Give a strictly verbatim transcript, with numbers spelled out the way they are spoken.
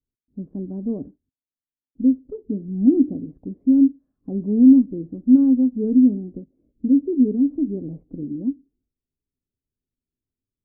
El Salvador. Después de mucha discusión, algunos de esos magos de Oriente decidieron seguir la estrella.